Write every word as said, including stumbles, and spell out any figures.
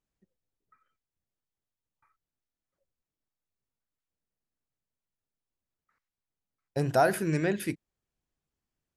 انت عارف ان ميلفي